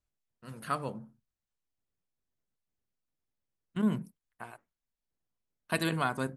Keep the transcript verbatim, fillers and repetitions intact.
อืมครับผมอืมอ่าใครจะเป็นหมาตัว